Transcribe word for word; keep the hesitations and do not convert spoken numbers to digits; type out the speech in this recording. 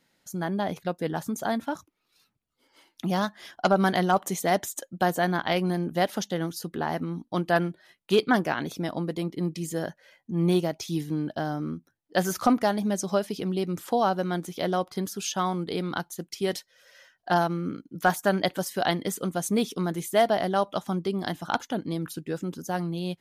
auseinander. Ich glaube, wir lassen es einfach. Ja, aber man erlaubt sich selbst, bei seiner eigenen Wertvorstellung zu bleiben und dann geht man gar nicht mehr unbedingt in diese negativen, ähm, also es kommt gar nicht mehr so häufig im Leben vor, wenn man sich erlaubt hinzuschauen und eben akzeptiert, ähm, was dann etwas für einen ist und was nicht und man sich selber erlaubt, auch von Dingen einfach Abstand nehmen zu dürfen und zu sagen, nee,